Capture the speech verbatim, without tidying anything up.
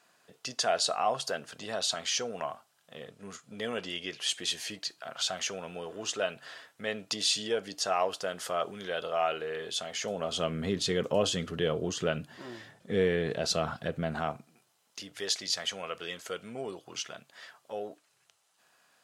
de tager altså afstand for de her sanktioner. Nu nævner de ikke specifikt sanktioner mod Rusland, men de siger, at vi tager afstand fra unilaterale sanktioner, som helt sikkert også inkluderer Rusland. Mm. Øh, altså, at man har de vestlige sanktioner, der er blevet indført mod Rusland. Og